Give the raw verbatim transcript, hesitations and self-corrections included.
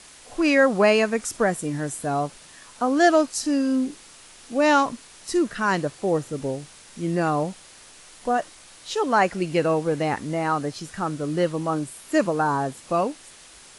queer way of expressing herself, a little too, well, too kind of forcible, you know. But she'll likely get over that now that she's come to live among civilized folks.